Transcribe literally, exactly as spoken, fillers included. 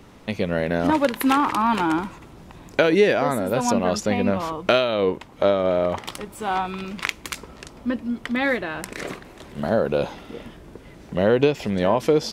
Thinking right now. No, but it's not Anna. Oh yeah, Anna. That's the one I was thinking of. Oh, uh. It's um, M Merida. Merida. Yeah. Meredith from The Office.